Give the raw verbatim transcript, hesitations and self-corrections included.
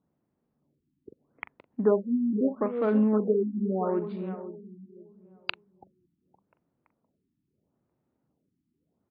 Ɖeviwo le fefenuwo ɖe liawo dzi.